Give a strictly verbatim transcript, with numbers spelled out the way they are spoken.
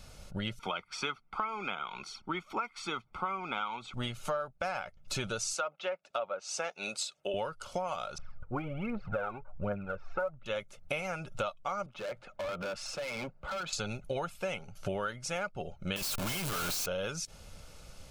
Reflexive pronouns. Reflexive pronouns refer back to the subject of a sentence or clause. We use them when the subject and the object are the same person or thing. For example, Miss Weaver says,